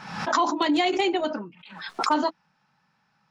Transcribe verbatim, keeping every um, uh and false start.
халқыма не айтайын деп отырмын. Қазақ